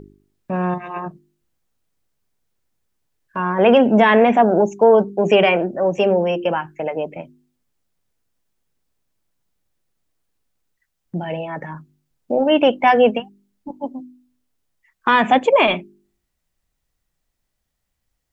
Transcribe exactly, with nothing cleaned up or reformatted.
हाँ हाँ, लेकिन जानने सब उसको उसी टाइम उसी मूवी के बाद से लगे थे। बढ़िया था। मूवी ठीक ठाक ही थी। हाँ सच में।